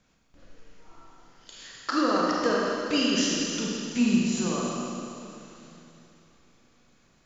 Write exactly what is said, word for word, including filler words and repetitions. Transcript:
как так пишут тупица